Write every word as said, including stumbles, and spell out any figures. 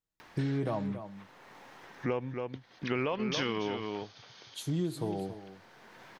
드럼, 럼, 럼, 럼주, 주유소,